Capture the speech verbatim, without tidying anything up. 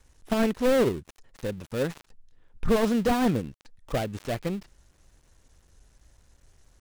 "Fine clothes," said the first. "Pearls and diamonds," cried the second.